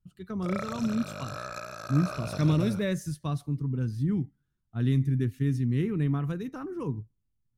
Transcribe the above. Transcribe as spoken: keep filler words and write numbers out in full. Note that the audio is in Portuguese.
Porque Camarões dava muito espaço. Muito espaço. Camarões desse espaço contra o Brasil, ali entre defesa e meio, o Neymar vai deitar no jogo.